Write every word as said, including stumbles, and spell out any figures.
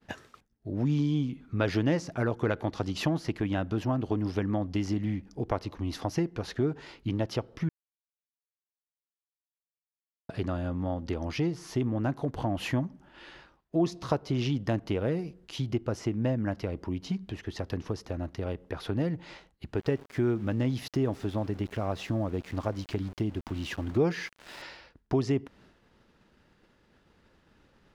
Oui, ma jeunesse, alors que la contradiction, c'est qu'il y a un besoin de renouvellement des élus au Parti communiste français parce qu'ils n'attirent plus énormément dérangé, c'est mon incompréhension aux stratégies d'intérêt qui dépassaient même l'intérêt politique, puisque certaines fois c'était un intérêt personnel, et peut-être que ma naïveté en faisant des déclarations avec une radicalité de position de gauche posait